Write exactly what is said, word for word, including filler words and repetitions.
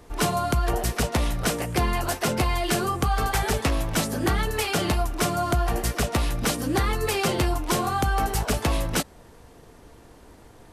Вот такая, вот такая любовь. Между нами любовь. Между нами любовь.